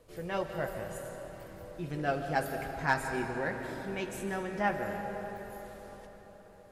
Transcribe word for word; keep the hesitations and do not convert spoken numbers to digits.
For no purpose. Even though he has the capacity to work, he makes no endeavor.